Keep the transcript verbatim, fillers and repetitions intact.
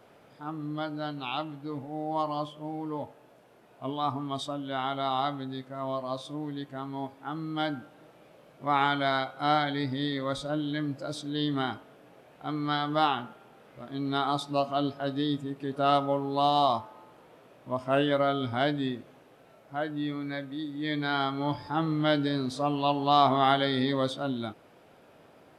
محمدًا عبده ورسوله. اللهم صل على عبدك ورسولك محمد وعلى آله وسلم تسليما. أما بعد، فإن أصدق الحديث كتاب الله، وخير الهدي هدي نبينا محمد صلى الله عليه وسلم،